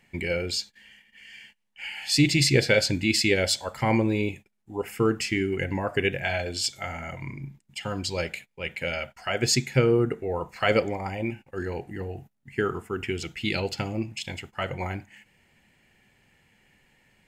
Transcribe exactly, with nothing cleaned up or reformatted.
goes, C T C S S and D C S are commonly referred to and marketed as um, terms like like uh, privacy code or private line, or you'll you'll hear it referred to as a P L tone, which stands for private line.